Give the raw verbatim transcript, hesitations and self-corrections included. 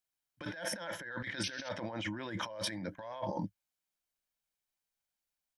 But that's not fair because they're not the ones really causing the problem.